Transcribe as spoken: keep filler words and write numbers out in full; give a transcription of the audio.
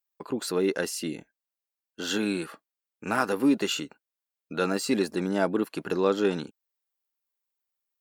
вокруг своей оси. «Жив! Надо вытащить!» Доносились до меня обрывки предложений.